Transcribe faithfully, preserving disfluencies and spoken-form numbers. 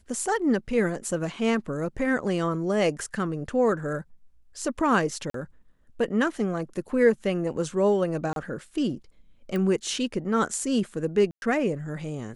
The sudden appearance of a hamper apparently on legs coming toward her surprised her, but nothing like the queer thing that was rolling about her feet, and which she could not see for the big tray in her hand.